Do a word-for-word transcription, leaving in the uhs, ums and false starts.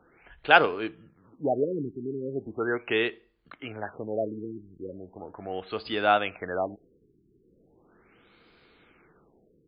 Claro, y había mencionado en ese episodio que en la generalidad, digamos, como, como sociedad en general,